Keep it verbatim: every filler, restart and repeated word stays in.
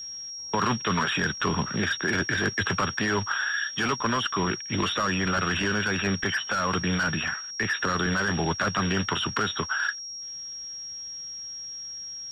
corrupto, no es cierto, este, este, este partido, yo lo conozco, y Gustavo, y en las regiones hay gente extraordinaria, extraordinaria, en Bogotá también, por supuesto.